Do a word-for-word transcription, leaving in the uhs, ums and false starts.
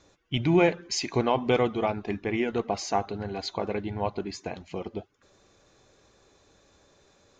I due si conobbero durante il periodo passato nella squadra di nuoto di Stanford.